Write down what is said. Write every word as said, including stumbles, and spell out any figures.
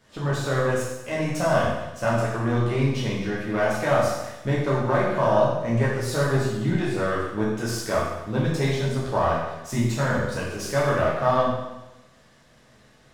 Customer service anytime. Sounds like a real game changer if you ask us. Make the right call and get the service you deserve with Discover. Limitations apply. See terms at discover dot com.